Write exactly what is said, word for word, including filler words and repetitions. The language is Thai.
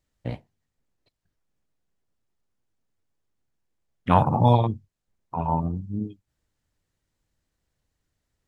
อ๋ออ๋อ